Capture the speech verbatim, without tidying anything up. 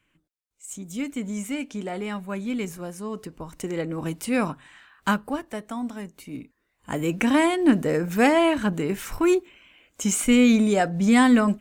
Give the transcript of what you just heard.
Si Dieu te disait qu'il allait envoyer les oiseaux te porter de la nourriture, à quoi t'attendrais-tu? À des graines, des vers, des fruits? Tu sais, il y a bien longtemps